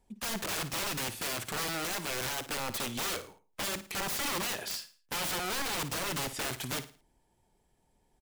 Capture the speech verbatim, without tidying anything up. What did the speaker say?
think identity theft will never happen to you. But consider this. As a new identity theft victim,